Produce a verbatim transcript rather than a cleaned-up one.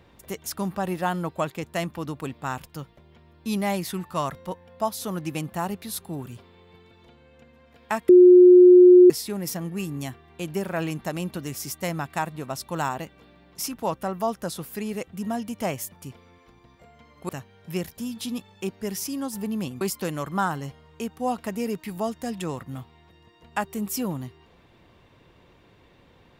scompariranno qualche tempo dopo il parto. I nei sul corpo possono diventare più scuri. A causa della pressione sanguigna e del rallentamento del sistema cardiovascolare si può talvolta soffrire di mal di testa, vertigini e persino svenimento. Questo è normale e può accadere più volte al giorno. Attenzione!